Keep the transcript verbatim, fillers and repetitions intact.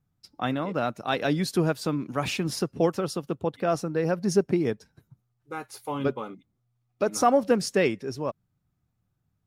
I know that. I, I used to have some Russian supporters of the podcast, and they have disappeared. That's fine but, by me. But no. Some of them stayed as well.